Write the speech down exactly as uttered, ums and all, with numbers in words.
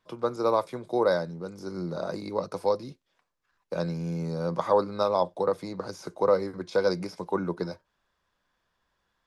طول بنزل العب فيهم كوره، يعني بنزل اي وقت فاضي يعني. بحاول ان انا العب كوره فيه، بحس الكوره ايه بتشغل الجسم كله كده.